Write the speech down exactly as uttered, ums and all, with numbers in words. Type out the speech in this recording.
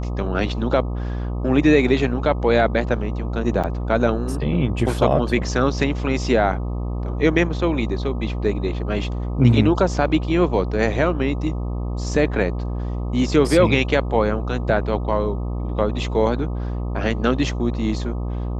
Então a gente nunca, um líder da igreja nunca apoia abertamente um candidato. Cada um Sim, de com sua fato. convicção, sem influenciar. Então, eu mesmo sou o líder, sou o bispo da igreja, mas ninguém Uhum. nunca sabe quem eu voto. É realmente secreto. E se eu ver Sim. alguém que apoia um candidato ao qual eu, do qual eu discordo, a gente não discute isso